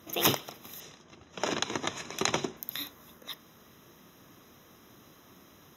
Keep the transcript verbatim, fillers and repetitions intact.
thing.